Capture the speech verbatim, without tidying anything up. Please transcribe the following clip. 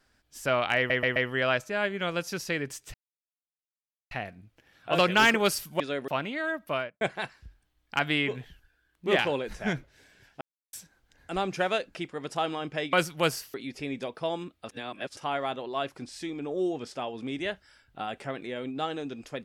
So I, I, I realized, yeah, you know, let's just say it's ten. Although okay, nine was f- funnier, but I mean, we'll, we'll yeah. call it ten. And I'm Trevor, keeper of a timeline page was was at utini dot com. Now, I'm entire adult life consuming all the Star Wars media. I uh, currently own nine hundred twenty